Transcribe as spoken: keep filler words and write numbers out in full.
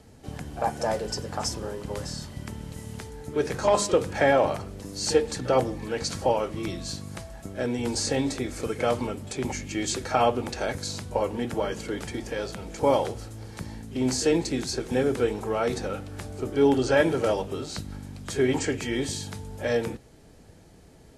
backdated to the customer invoice. With the cost of power set to double the next five years and the incentive for the government to introduce a carbon tax by midway through two thousand twelve, the incentives have never been greater for builders and developers to introduce and